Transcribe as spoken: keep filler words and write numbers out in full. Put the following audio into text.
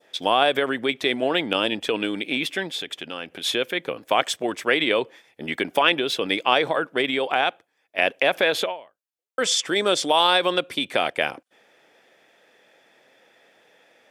It's live every weekday morning, nine until noon Eastern, six to nine Pacific on Fox Sports Radio. And you can find us on the iHeartRadio app at F S R. Or stream us live on the Peacock app.